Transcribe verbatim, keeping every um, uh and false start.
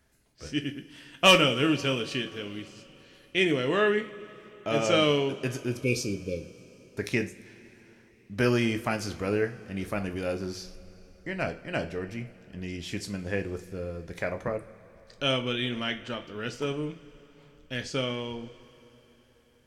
But. Oh, no, there was hella shit that we... Anyway, where are we? And uh, so... It's it's basically the the kids... Billy finds his brother, and he finally realizes, you're not you're not Georgie. And he shoots him in the head with the, the cattle prod. Uh, but, you know, Mike dropped the rest of them. And so...